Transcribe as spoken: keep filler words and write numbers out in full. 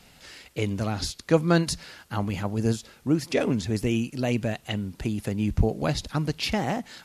in the last government. And we have with us Ruth Jones, who is the Labour M P for Newport West and the chair